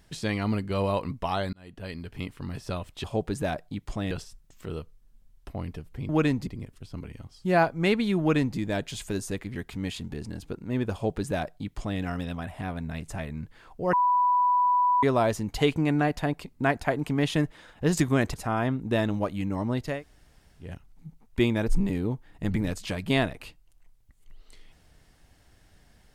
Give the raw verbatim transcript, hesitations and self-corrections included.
You're saying I'm going to go out and buy a Night Titan to paint for myself. The hope is that you plan just for the point of painting. Wouldn't do it for somebody else. Yeah, maybe you wouldn't do that just for the sake of your commission business, but maybe the hope is that you play an army that might have a Night Titan, or realize in taking a Night Titan, Night Titan commission, this is going to take time than what you normally take. Yeah. Being that it's new and being that it's gigantic.